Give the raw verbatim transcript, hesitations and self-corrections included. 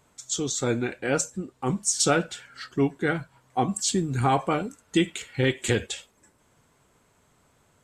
Zu seiner ersten Amtszeit schlug er Amtsinhaber Dick Hackett.